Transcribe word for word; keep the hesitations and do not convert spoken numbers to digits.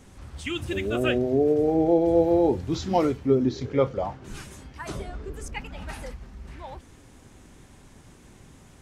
Oh, doucement le, le, le cyclope là.